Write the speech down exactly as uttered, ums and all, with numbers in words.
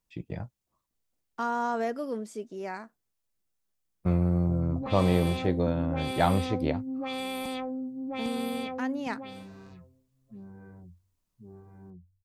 음식이야? 아, 외국 음식이야. 음, 그럼 이 음식은 양식이야? 음, 아니야.